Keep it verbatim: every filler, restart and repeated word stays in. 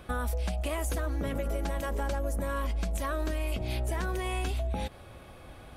off. Guess I'm everything that I thought I was not. Tell me, tell me.